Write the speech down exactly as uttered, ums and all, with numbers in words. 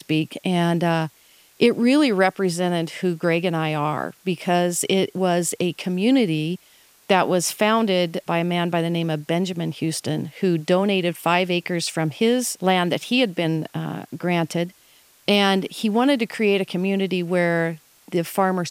speak. And uh, it really represented who Greg and I are, because it was a community that was founded by a man by the name of Benjamin Houston, who donated five acres from his land that he had been uh, granted. And he wanted to create a community where the farmers